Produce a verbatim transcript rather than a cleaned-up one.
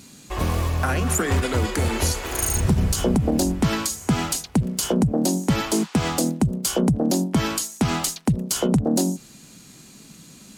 I ain't afraid of no ghosts.